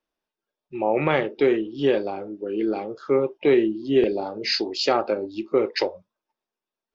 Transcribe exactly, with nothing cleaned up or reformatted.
毛脉对叶兰为兰科对叶兰属下的一个种。